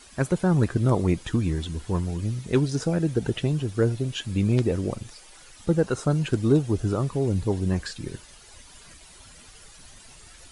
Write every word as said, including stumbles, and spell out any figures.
As the family could not wait two years before moving, it was decided that the change of residence should be made at once, but that the son should live with his uncle until the next year.